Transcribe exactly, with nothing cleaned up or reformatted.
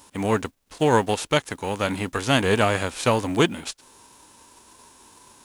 A more deplorable spectacle than he presented I have seldom witnessed.